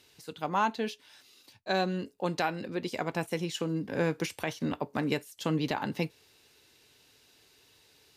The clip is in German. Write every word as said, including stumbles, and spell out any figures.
nicht so dramatisch. Ähm, und dann würde ich aber tatsächlich schon äh, besprechen, ob man jetzt schon wieder anfängt.